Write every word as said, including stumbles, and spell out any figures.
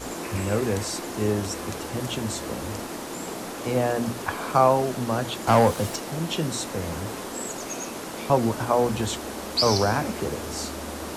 notice is attention span, and how much our attention span, how, how just erratic it is.